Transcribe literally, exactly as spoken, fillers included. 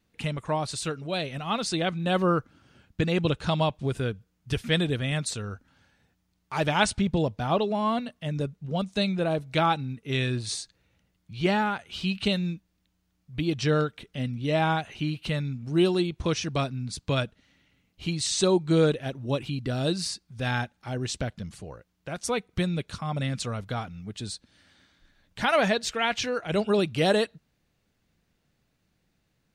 came across a certain way. And honestly, I've never been able to come up with a definitive answer. I've asked people about Alon, and the one thing that I've gotten is, yeah, he can be a jerk, and yeah, he can really push your buttons, but he's so good at what he does that I respect him for it. That's like been the common answer I've gotten, which is kind of a head scratcher. I don't really get it.